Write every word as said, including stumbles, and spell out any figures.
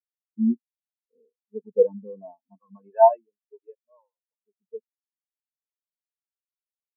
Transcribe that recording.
y eh, recuperando la, la normalidad y el gobierno, por supuesto.